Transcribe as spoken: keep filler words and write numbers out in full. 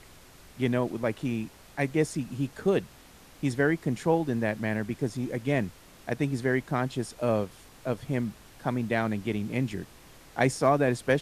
You know, like he, I guess he, he could. He's very controlled in that manner because he, again, I think he's very conscious of, of him coming down and getting injured. I saw that especially